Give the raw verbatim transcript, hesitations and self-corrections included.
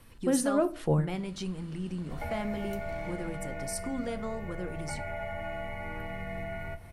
What is the rope for? Managing and leading your family, whether it's at the school level, whether it is